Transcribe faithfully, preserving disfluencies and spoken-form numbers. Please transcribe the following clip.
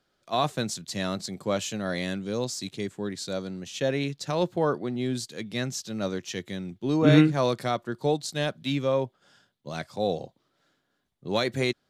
Offensive talents in question are Anvil, C K forty-seven, Machete, Teleport when used against another chicken, Blue Egg, mm-hmm. Helicopter, Cold Snap, Devo, Black Hole. The White Page